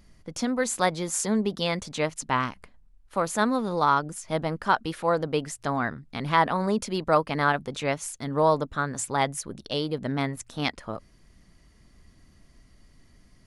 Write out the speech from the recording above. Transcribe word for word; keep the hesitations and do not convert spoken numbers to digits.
The timber sledges soon began to drift back, for some of the logs had been cut before the big storm and had only to be broken out of the drifts and rolled upon the sleds with the aid of the men's cant hook.